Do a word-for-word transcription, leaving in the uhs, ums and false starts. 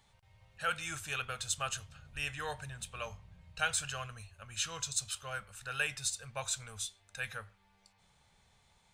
How do you feel about this matchup? Leave your opinions below. Thanks for joining me, and be sure to subscribe for the latest in boxing news. Take care.